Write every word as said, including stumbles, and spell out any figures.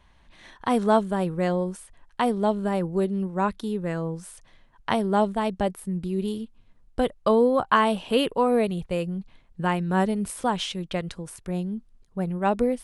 I love thy rills, I love thy wooden rocky rills, I love thy budsome beauty, but oh, I hate o'er anything thy mud and slush, O gentle spring, when rubbers